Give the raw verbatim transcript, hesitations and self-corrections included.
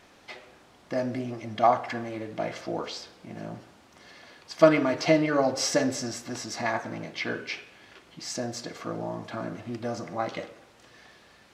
them being indoctrinated by force, you know. It's funny, my ten-year-old senses this is happening at church. He sensed it for a long time, and he doesn't like it.